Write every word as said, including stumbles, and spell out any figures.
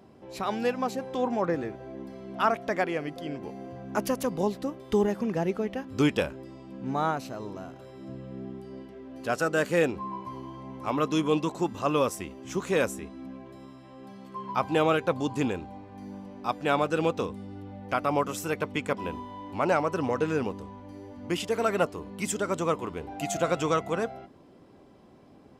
সামনের মাসে তোর মডেলের আর একটা গাড়ি আমি কিনবো। আচ্ছা আচ্ছা বলতো তোর এখন গাড়ি কয়টা? দুইটা। মাশাআল্লাহ। চাচা দেখেন, আমরা দুই বন্ধু খুব ভালো আছি, সুখে আছি। আপনি আমার একটা বুদ্ধি নেন, আপনি আমাদের মতো টাটা মোটরসের একটা পিক আপ নেন, মানে আমাদের মডেলের মতো। বেশি টাকা লাগে না তো, কিছু টাকা জোগাড় করবেন, কিছু টাকা জোগাড় করে